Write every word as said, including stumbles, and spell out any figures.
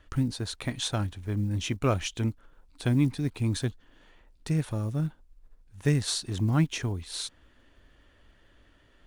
The princess catched sight of him, then she blushed, and, turning to the king, said, "Dear father, this is my choice."